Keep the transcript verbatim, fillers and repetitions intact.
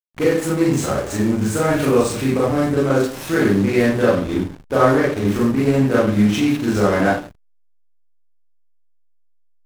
Get some insights in the design philosophy behind the most thrilling B M W, directly from B M W Chief Designer